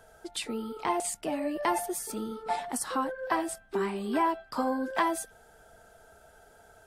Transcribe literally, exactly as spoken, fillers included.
The tree, as scary as the sea, as hot as fire, cold as